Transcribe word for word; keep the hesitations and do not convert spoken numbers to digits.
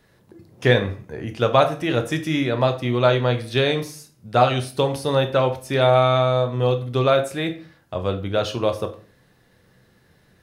כן, התלבטתי, רציתי, אמרתי אולי מייק ג'יימס, דריוס תומפסון הייתה אופציה מאוד גדולה אצלי, אבל בגלל שהוא לא עשה